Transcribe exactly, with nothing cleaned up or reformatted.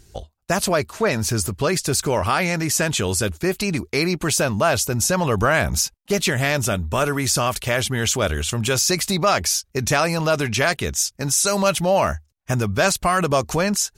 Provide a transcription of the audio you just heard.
That's why Quince is the place to score high-end essentials at fifty to eighty percent less than similar brands. Get your hands on buttery soft cashmere sweaters from just sixty bucks, Italian leather jackets, and so much more. And the best part about Quince,